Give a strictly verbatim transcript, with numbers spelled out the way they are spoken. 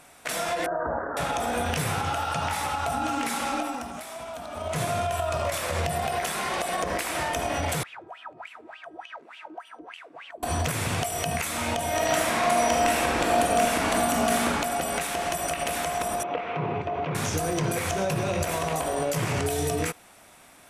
Jaya Jaya